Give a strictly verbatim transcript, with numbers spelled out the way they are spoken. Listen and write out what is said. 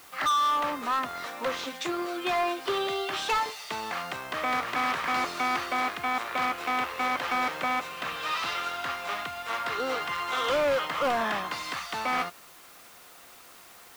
好吗？我是住院医生。呃呃呃